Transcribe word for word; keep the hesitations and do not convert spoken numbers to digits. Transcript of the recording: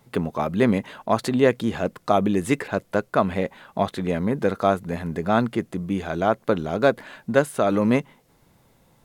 کے مقابلے میں آسٹریلیا کی حد قابل ذکر حد تک کم ہے۔ آسٹریلیا میں درخواست دہندگان کے طبی حالات پر لاگت دس سالوں میں